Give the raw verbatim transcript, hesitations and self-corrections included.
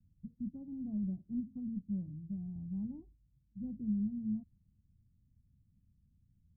Si poden veure un felipó de bales, ja tenen un